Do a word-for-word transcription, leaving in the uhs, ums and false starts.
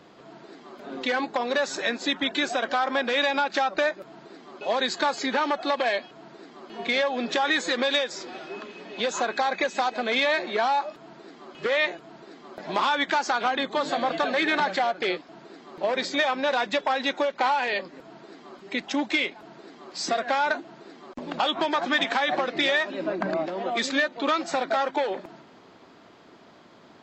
कि हम कांग्रेस एनसीपी की सरकार में नहीं रहना चाहते और इसका सीधा मतलब है कि ये उनचालीस एमएलए ये सरकार के साथ नहीं है या वे महाविकास आघाड़ी को समर्थन नहीं देना चाहते। और इसलिए हमने राज्यपाल जी को कहा है कि चूंकि सरकार अल्पमत में दिखाई पड़ती है, इसलिए तुरंत सरकार को